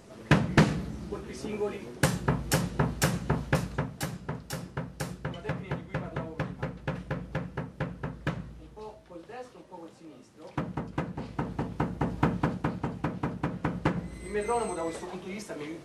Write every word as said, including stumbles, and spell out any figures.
colpi singoli, la tecnica di cui parlavo prima, un po' col destro, un po' col sinistro. Il metronomo da questo punto di vista mi